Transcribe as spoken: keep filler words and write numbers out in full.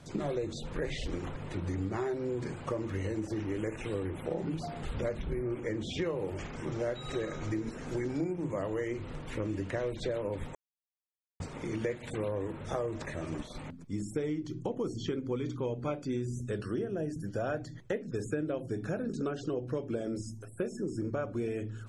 expression to demand comprehensive electoral reforms that will ensure that uh, the, we move away from the culture of electoral outcomes. He said opposition political parties had realized that at the center of the current national problems facing Zimbabwe